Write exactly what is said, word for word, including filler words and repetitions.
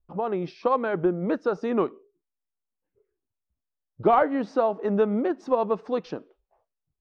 Guard yourself in the mitzvah of affliction.